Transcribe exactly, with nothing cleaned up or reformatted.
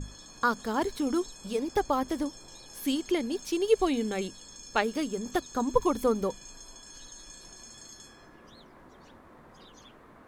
ఆ కారు చూడు ఎంత పాతదో, సీట్లన్నీ చినిగిపోయున్నాయి, పైగా ఎంత కంపు కొడుతోందో.